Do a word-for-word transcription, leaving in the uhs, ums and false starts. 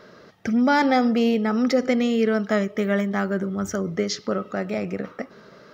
ತುಂಬ ನಂಬಿ ನಮ್ಮ ಜೊತೆನೇ ಇರುವಂಥ ವ್ಯಕ್ತಿಗಳಿಂದ ಆಗೋದು ಮೋಸ ಉದ್ದೇಶಪೂರ್ವಕವಾಗಿ ಆಗಿರುತ್ತೆ.